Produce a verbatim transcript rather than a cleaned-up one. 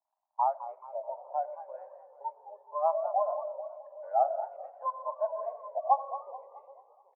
আৰ্থিক অৱস্থাৰ বিষয়ে সোধ-পোছ কৰাৰ সময়ত ৰাজনীতিবিদজন সঁচাকৈয়ে অসন্তুষ্ট হৈছিল।